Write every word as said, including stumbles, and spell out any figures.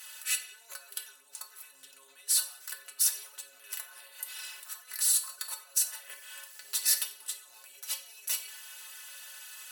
श्रीलंका के लोकल व्यंजनों में स्वाद का जो संयोजन मिलता है हर एक सुखद खुलासा है जिसकी मुझे उम्मीद ही नहीं थी।